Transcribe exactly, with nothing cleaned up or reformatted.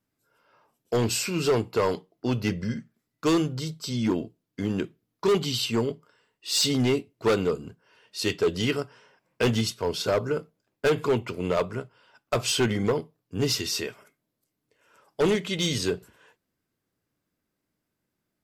On sous-entend au début conditio, une condition sine qua non, c'est-à-dire indispensable, incontournable, absolument nécessaire. On utilise